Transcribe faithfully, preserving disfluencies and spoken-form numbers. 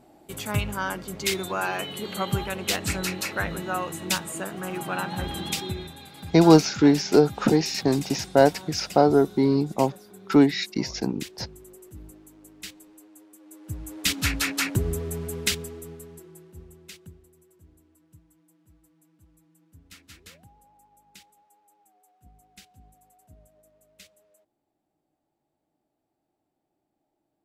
You train hard, you do the work, you're probably going to get some great results, and that's certainly what I'm hoping to do. He was raised a Christian despite his father being of Jewish descent.